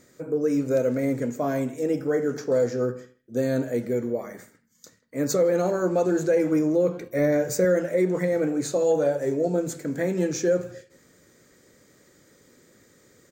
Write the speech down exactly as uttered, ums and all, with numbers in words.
I believe that a man can find any greater treasure than a good wife. And so in honor of Mother's Day, we looked at Sarah and Abraham, and we saw that a woman's companionship